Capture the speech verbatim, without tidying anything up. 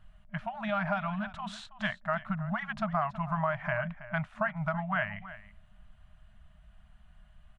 If only I had a little stick, I could wave it about over my head and frighten them away.